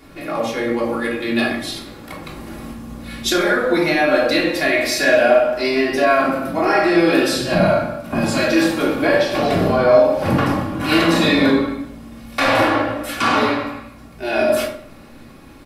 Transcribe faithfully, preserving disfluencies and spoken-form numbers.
And I'll show you what we're going to do next. So here we have a dip tank set up, and um, what I do is, uh, is I just put vegetable oil into